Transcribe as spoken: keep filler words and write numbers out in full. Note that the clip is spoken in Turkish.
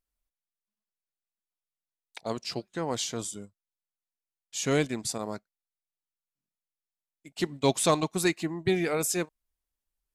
Abi çok yavaş yazıyor. Şöyle diyeyim sana bak. iki- doksan dokuz ile iki bin bir arası